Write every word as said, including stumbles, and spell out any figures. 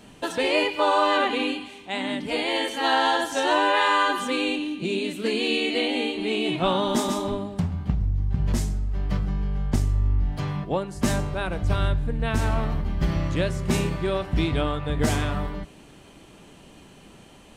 before me, and his love surrounds me. He's leading me home. One step at a time for now. Just keep your feet on the ground.